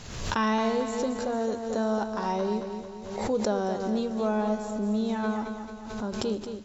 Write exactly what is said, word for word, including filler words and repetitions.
I think that I could never smile again.